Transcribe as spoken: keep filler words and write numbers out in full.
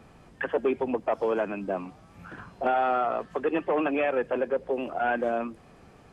kasabay pong magpapawala ng dam. Uh, pag ganyan po ang nangyari, talaga pong uh,